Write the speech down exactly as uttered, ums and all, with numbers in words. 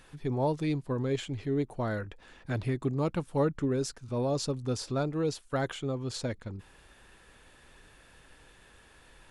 give him all the information he required, and he could not afford to risk the loss of the slenderest fraction of a second.